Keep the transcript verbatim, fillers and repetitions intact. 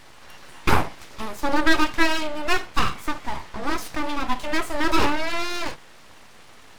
その場で会員になって即お申し込みができますので、